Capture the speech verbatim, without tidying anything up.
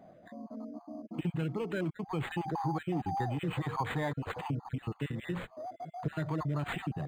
Interpreta el grupo escénico juvenil que dirige José Agustín Piso Telles con la colaboración de